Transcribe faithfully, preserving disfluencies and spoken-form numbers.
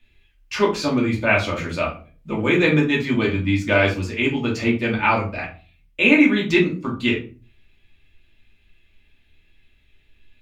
took some of these pass rushers up. The way they manipulated these guys was able to take them out of that. Andy Reid didn't forget.